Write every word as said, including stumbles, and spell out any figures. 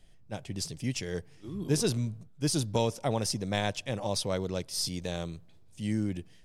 not too distant future. Ooh. This is this is both. I want to see the match, and also I would like to see them feud